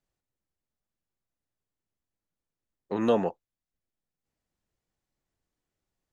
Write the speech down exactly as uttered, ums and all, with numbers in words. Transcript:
Un gnomo.